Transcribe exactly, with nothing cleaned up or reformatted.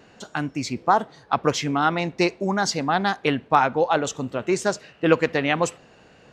Anticipar aproximadamente una semana el pago a los contratistas de lo que teníamos